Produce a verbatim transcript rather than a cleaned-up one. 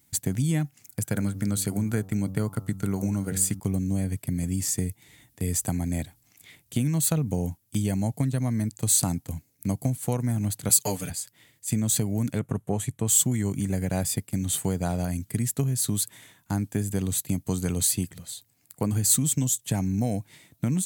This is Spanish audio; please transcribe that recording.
Este día estaremos viendo segunda de Timoteo capítulo uno versículo nueve, que me dice de esta manera: quien nos salvó y llamó con llamamiento santo, no conforme a nuestras obras, sino según el propósito suyo y la gracia que nos fue dada en Cristo Jesús antes de los tiempos de los siglos. Cuando Jesús nos llamó, no nos